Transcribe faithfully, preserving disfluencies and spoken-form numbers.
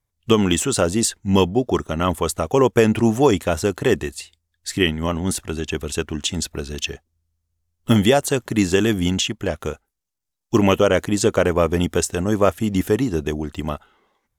Domnul Iisus a zis, mă bucur că n-am fost acolo pentru voi ca să credeți, scrie în Ioan unsprezece, versetul cincisprezece. În viață, crizele vin și pleacă. Următoarea criză care va veni peste noi va fi diferită de ultima.